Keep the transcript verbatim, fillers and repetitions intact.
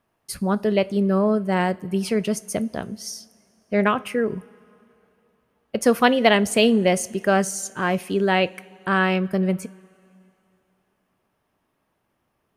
Just want to let you know that these are just symptoms. They're not true. It's so funny that I'm saying this because I feel like I'm convincing